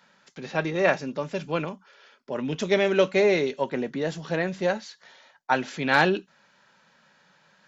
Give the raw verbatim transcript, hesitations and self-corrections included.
expresar ideas. Entonces, bueno, por mucho que me bloquee o que le pida sugerencias, al final